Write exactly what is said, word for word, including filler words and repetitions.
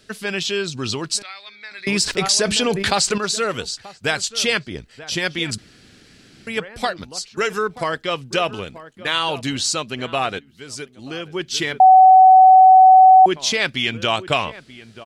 finishes, resort-style amenities, resort exceptional amenities, customer service. Customer That's service. Champion. That's Champion's Apartments, River Park of Dublin. Now do something about it. Visit live with champion with champion dot com.